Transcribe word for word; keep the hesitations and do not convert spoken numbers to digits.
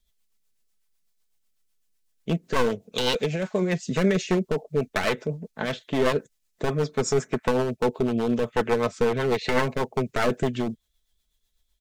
Então, é, eu já comecei, já mexi um pouco com Python. Acho que é- todas as pessoas que estão um pouco no mundo da programação já mexeram um pouco com Python de